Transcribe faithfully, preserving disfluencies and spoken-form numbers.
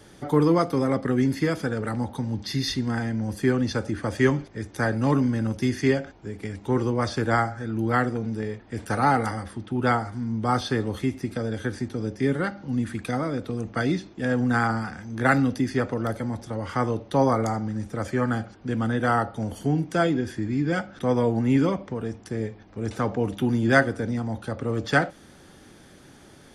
Córdoba, toda la provincia, celebramos con muchísima emoción y satisfacción esta enorme noticia de que Córdoba será el lugar donde estará la futura base logística del Ejército de Tierra, unificada de todo el país. Ya es una gran noticia por la que hemos trabajado todas las administraciones de manera conjunta y decidida, todos unidos por este, por esta oportunidad que teníamos que aprovechar.